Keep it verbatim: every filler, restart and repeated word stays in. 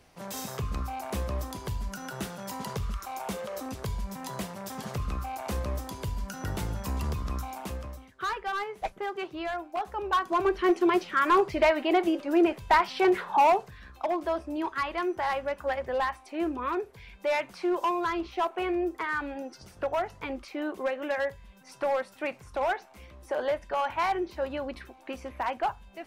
Sylvia here. Welcome back one more time to my channel. Today we're gonna be doing a fashion haul. All those new items that I recollected the last two months. There are two online shopping um, stores and two regular store street stores. So let's go ahead and show you which pieces I got. The